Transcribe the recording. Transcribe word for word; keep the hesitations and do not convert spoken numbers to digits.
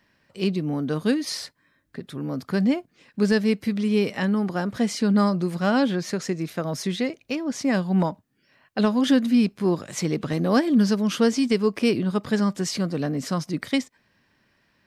et du monde russe, que tout le monde connaît. Vous avez publié un nombre impressionnant d'ouvrages sur ces différents sujets et aussi un roman. Alors aujourd'hui, pour célébrer Noël, nous avons choisi d'évoquer une représentation de la naissance du Christ